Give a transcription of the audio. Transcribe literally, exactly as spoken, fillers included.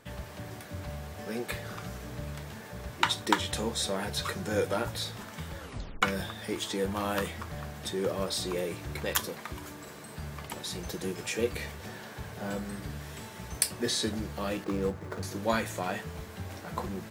link. It's digital, so I had to convert that uh, H D M I to R C A connector. That seemed to do the trick. Um, this isn't ideal because the Wi-Fi, I couldn't